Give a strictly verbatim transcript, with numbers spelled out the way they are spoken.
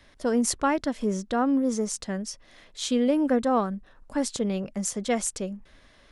So in spite of his dumb resistance, she lingered on, questioning and suggesting.